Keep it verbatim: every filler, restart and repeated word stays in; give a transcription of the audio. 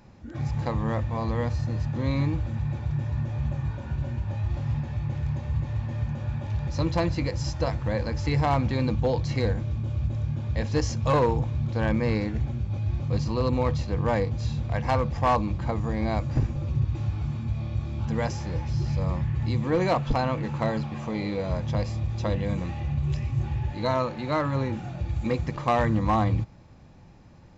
Let's cover up all the rest of this green. Sometimes you get stuck, right? Like, see how I'm doing the bolts here? If this O that I made was a little more to the right, I'd have a problem covering up the rest of this. So you've really got to plan out your cars before you uh, try try doing them. You gotta you gotta really make the car in your mind.